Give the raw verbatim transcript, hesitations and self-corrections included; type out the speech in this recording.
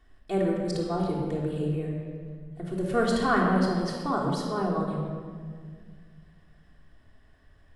Edward was delighted with their behavior, and for the first time I saw his father smile on him.